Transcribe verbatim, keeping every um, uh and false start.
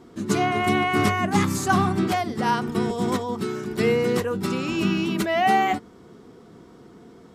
C'è razón del amor, pero dime